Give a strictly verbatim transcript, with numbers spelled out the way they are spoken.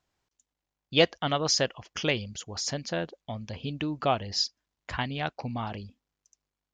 Yet another set of claims was centered on the Hindu goddess Kanyakumari.